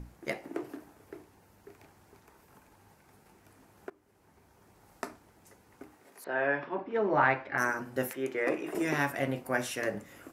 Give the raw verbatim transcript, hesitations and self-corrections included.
Yeah. So hope you like um, the video. If you have any question